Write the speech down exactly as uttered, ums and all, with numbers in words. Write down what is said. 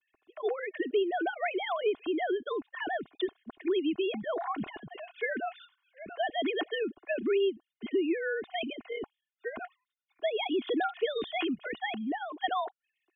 Or it could be, no, not right now. If he knows, don't stop us. Just leave you be and go on. Yeah, fair enough. Fair enough. But I think that's a read who you're saying it to. Fair enough. But yeah, you should not feel shame for saying no at all.